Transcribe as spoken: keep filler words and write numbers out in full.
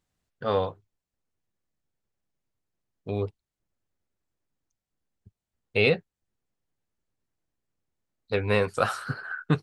اه. قول. ايه؟ لبنان صح.